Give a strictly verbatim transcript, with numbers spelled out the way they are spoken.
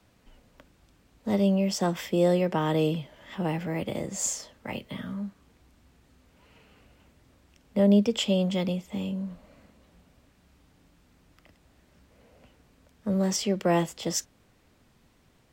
letting yourself feel your body however it is right now. No need to change anything, unless your breath just